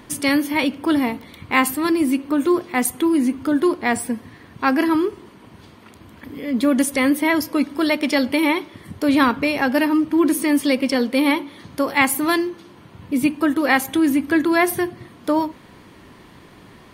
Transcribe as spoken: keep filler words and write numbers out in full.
Distance है equal है S one is equal to S two is equal to S. अगर हम जो डिस्टेंस है उसको इक्वल लेके चलते हैं तो यहाँ पे अगर हम टू डिस्टेंस लेके चलते हैं तो S one is equal to S two is equal to S, तो